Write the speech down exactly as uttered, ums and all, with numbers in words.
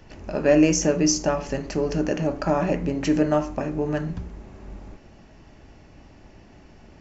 A valet service staff then told her that her car had been driven off by a woman.